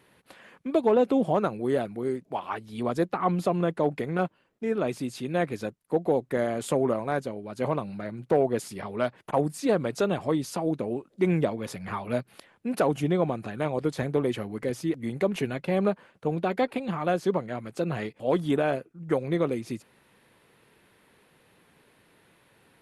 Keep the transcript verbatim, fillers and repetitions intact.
咁不過咧，都可能會有人會懷疑或者擔心咧，究竟咧呢啲利是錢咧，其實嗰個嘅數量咧，就或者可能唔係咁多嘅時候咧，投資係咪真係可以收到應有嘅成效咧？咁就住呢個問題咧，我都請到理財會計師袁金泉阿 Cam 咧，同大家傾下咧，小朋友係咪真係可以咧用呢個利是？